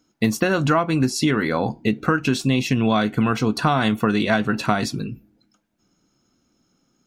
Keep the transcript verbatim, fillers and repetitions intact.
Instead of dropping the serial, it purchased nationwide commercial time for the advertisement.